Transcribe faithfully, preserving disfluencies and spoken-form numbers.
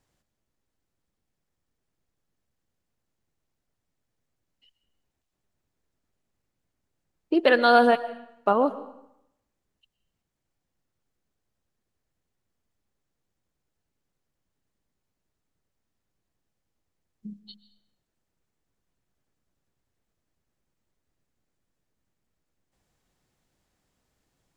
Sí, pero no vas a para vos.